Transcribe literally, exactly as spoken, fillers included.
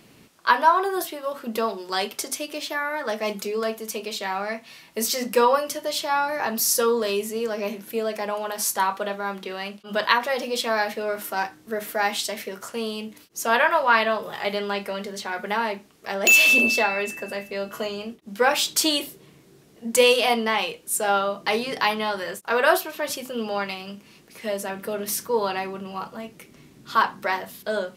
I'm not one of those people who don't like to take a shower. Like, I do like to take a shower. It's just going to the shower, I'm so lazy. Like, I feel like I don't want to stop whatever I'm doing. But after I take a shower, I feel refre refreshed, I feel clean. So I don't know why I don't I didn't like going to the shower, but now I, I like taking showers because I feel clean. Brush teeth day and night. So I use, I know this. I would always brush my teeth in the morning because I would go to school and I wouldn't want, like, hot breath. Ugh.